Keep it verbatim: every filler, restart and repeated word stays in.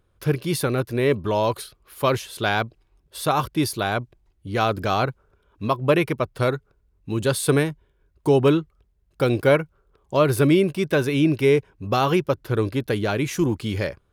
تھرکی صنعت نے بلاکس، فرش سلیب، ساختی سلیب، یادگار، مقبرے کے پتھر، مجسمے، کوبل، کنکر اور زمین کی تزئین کے باغی پتھروں کی تیاری شروع کی ہے۔